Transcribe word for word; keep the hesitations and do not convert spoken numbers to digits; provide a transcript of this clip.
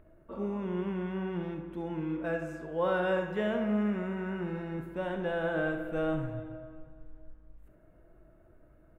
كنتم أزواجا ثلاثة